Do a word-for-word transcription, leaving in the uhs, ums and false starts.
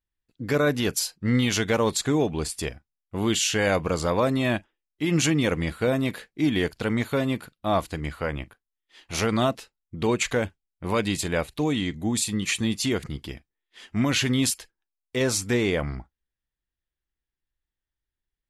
Городец Нижегородской области. Высшее образование – инженер-механик, электромеханик, автомеханик. Женат, дочка, водитель авто и гусеничной техники. Машинист эс дэ эм.